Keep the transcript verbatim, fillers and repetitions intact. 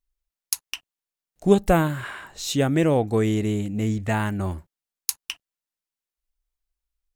Kuota cia mĩrongo ĩrĩ na ithano